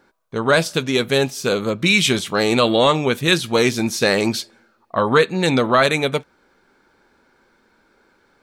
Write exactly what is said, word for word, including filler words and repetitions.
The rest of the events of Abijah's reign, along with his ways and sayings, are written in the writing of the